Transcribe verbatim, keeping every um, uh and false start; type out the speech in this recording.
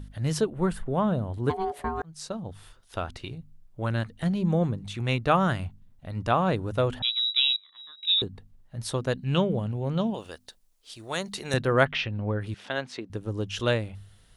And is it worthwhile living for oneself, thought he, when at any moment you may die, and die without having done good, and so that no one will know of it? He went in the direction where he fancied the village lay.